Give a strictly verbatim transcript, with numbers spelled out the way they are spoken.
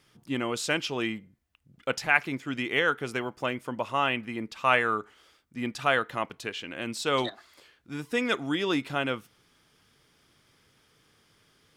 you know, essentially attacking through the air because they were playing from behind the entire the entire competition. And so yeah. the thing that really kind of